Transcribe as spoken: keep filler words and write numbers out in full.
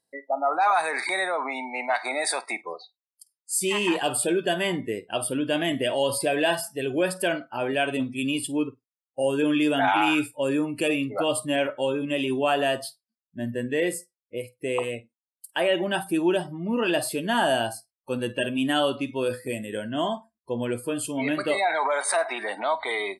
Cuando hablabas del género me, me imaginé esos tipos. Sí, absolutamente, absolutamente. O si hablas del western, hablar de un Clint Eastwood, o de un Lee Van Cleef, ah, o de un Kevin sí, Costner, o de un Eli Wallach, ¿me entendés? Este, hay algunas figuras muy relacionadas con determinado tipo de género, ¿no? Como lo fue en su y momento. Después tenían los versátiles, ¿no? Que